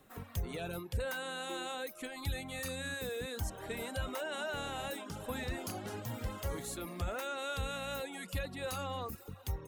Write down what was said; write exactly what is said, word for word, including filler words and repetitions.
Yarimta ko'nglingiz qiynamay qo'ying, ko'ksimma yukajon